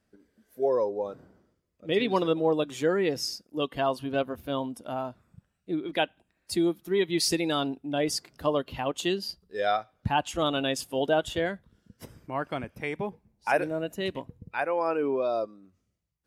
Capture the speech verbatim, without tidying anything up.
four oh one. Maybe one of the more luxurious locales we've ever filmed. Uh, we've got two of three of you sitting on nice color couches. Yeah. Patra on a nice fold-out chair. Mark on a table. Sitting on a table. I don't want to. Um,